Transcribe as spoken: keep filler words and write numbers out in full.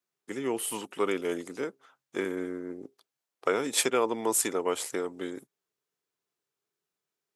ilgili, yolsuzluklarıyla ilgili, eee, bayağı içeri alınmasıyla başlayan bir